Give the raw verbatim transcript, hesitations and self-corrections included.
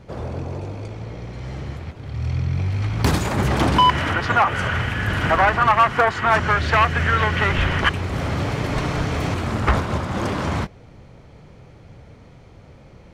Listen up. Have eyes on a hostile sniper south of your location.